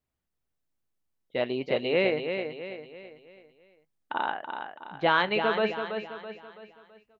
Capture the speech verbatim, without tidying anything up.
चलिए चलिए, आ, जाने का बस